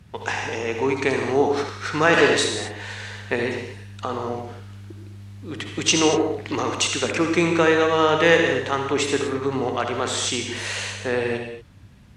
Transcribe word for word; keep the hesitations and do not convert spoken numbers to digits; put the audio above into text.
えー、ご意見を踏まえてですね、えー、あのう, うちの、まあ、うちというか教育委員会側で担当している部分もありますし、えー